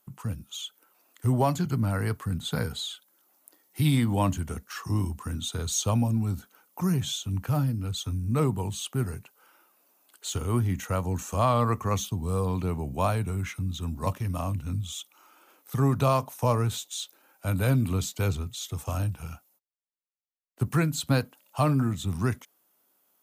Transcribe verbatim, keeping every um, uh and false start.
a prince, who wanted to marry a princess. He wanted a true princess, someone with grace and kindness and noble spirit. So he travelled far across the world, over wide oceans and rocky mountains, through dark forests and endless deserts to find her. The prince met hundreds of rich